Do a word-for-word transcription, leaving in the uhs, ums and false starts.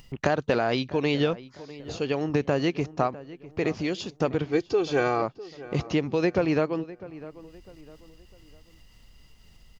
Cártela ahí con ellos, eso ya es un detalle que está precioso, está perfecto, o sea, es tiempo de calidad con...